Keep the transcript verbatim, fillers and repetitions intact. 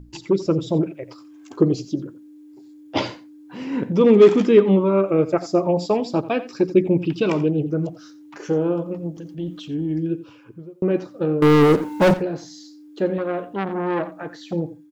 ça me semble être comestible. Donc, bah, écoutez, on va euh, faire ça ensemble. Ça va pas être très très compliqué. Alors, bien évidemment, comme d'habitude, je vais mettre euh, en place caméra, action,